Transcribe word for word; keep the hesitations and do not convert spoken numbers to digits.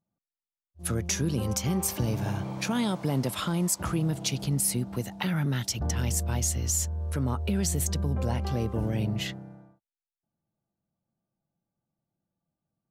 For a truly intense flavor, try our blend of Heinz Cream of Chicken soup with aromatic Thai spices from our irresistible Black Label range.